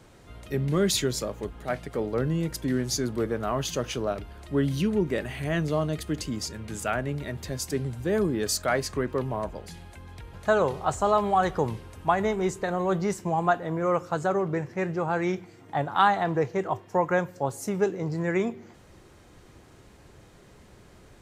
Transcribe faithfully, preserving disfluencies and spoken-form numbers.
Immerse yourself with practical learning experiences within our Structure Lab, where you will get hands-on expertise in designing and testing various skyscraper marvels. Hello, Assalamu alaikum. My name is Technologist Muhammad Amirul Khazarul bin Khair Johari, and I am the head of program for Civil Engineering.